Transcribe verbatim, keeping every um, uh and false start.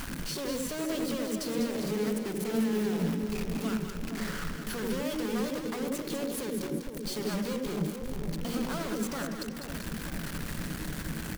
She was so rejoiced to know that he must be very ill. For very delayed and unsecured symptoms, she held her peace, and had almost stopped.